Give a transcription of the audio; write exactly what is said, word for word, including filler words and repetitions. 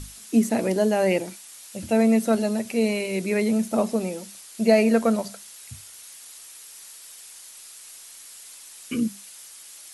Isabela Ladera, esta venezolana que vive allá en Estados Unidos. De ahí lo conozco.